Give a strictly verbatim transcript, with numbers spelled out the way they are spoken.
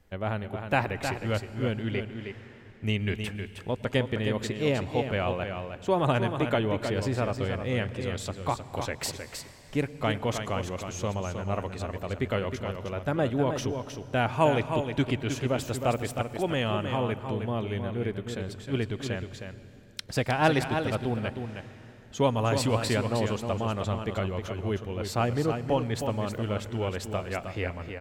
Ja vähän niin kuin tähdeksi yön, yön yli. yli. Niin nyt. Niin nyt. Lotta Kemppinen juoksi E M-hopealle. Suomalainen pikajuoksija sisäratojen E M-kisoissa kakkoseksi. Kirkkain koskaan juostu suomalainen arvokisamitali pikajuoksumatkoilla. Tämä juoksu, tämä hallittu tykitys hyvästä startista komeaan hallittuun maalilinjan ylitykseen sekä ällistyttävä tunne suomalaisjuoksijan noususta maanosan pikajuoksun huipulle sai minut ponnistamaan ylös tuolista ja hieman